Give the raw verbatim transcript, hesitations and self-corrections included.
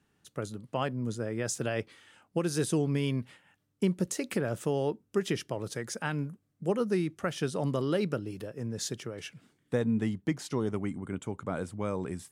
President Biden was there yesterday. What does this all mean in particular for British politics, and what are the pressures on the Labour leader in this situation? Then the big story of the week we're going to talk about as well is